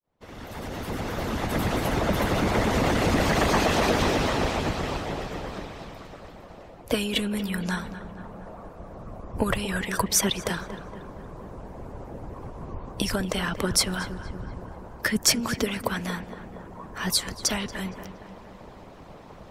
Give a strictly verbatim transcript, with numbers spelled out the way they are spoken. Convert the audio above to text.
내 이름은 요나. 올해 열일곱 살이다. 이건 내 아버지와 그 친구들에 관한 아주 짧은